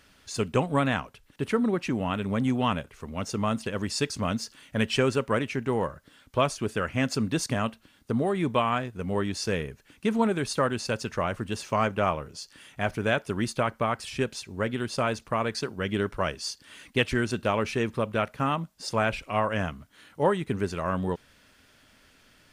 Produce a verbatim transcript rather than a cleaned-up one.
So don't run out. Determine what you want and when you want it, from once a month to every six months, and it shows up right at your door. Plus, with their handsome discount, the more you buy, the more you save. Give one of their starter sets a try for just five dollars. After that, the Restock Box ships regular-sized products at regular price. Get yours at dollar shave club dot com slash R M. Or you can visit R M World.